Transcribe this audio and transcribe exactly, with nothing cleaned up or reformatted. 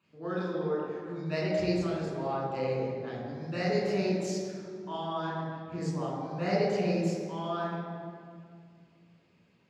word of the Lord, who meditates on his law day and night, meditates on his law, meditates on